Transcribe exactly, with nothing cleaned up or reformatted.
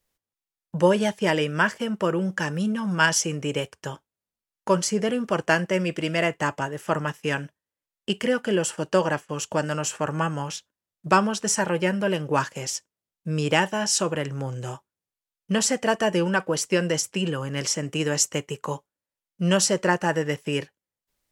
Voy hacia la imagen por un camino más indirecto. Considero importante mi primera etapa de formación y creo que los fotógrafos, cuando nos formamos, vamos desarrollando lenguajes, miradas sobre el mundo. No se trata de una cuestión de estilo en el sentido estético. No se trata de decir,